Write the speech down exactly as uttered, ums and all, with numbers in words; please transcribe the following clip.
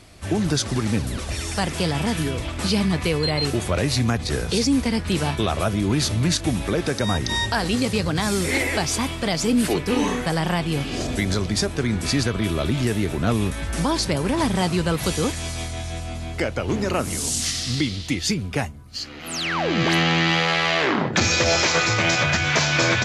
Un descobriment. Perquè la ràdio ja no té horari. Ofereix imatges. És interactiva. La ràdio és més completa que mai. A l'Illa Diagonal, passat, present i futur de la ràdio. Fins al dissabte vint-i-sis d'abril a l'Illa Diagonal. Vols veure la ràdio del futur? Catalunya Ràdio. vint-i-cinc anys.